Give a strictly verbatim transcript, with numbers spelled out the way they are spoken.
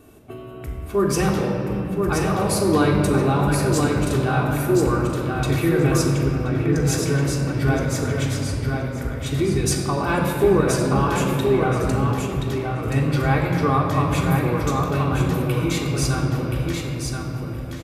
For example, For example, I'd also like to allow my customers to dial four to hear a message with my business address and driving directions. To do this, I'll add four as an option to the auto, then drag and drop option four to play my location sound.